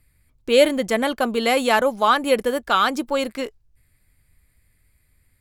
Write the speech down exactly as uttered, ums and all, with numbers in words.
பேருந்து ஜன்னல் கம்பில யாரோ வாந்தி எடுத்தது காஞ்சி போயிருக்கு.